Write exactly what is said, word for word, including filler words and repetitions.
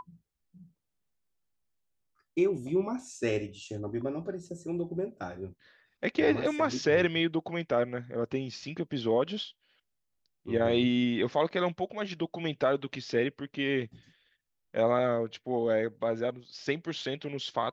Eu vi uma série de Chernobyl, mas não parecia ser um documentário. É que Era uma é é uma série série mesmo. meio documentário, né? Ela tem cinco episódios. E Uhum. aí eu falo que ela é um pouco mais de documentário do que série, porque ela, tipo, é baseado cem por cento nos fatos